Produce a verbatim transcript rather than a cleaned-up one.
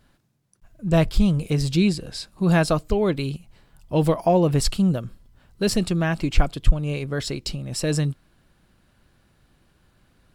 That king is Jesus, who has authority over all of his kingdom. Listen to Matthew chapter twenty-eight, verse eighteen. It says, "In